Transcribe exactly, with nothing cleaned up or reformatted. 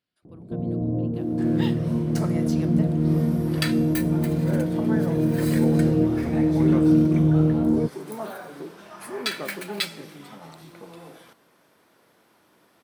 por un camino complicado. Kom igjen, kikk opp det.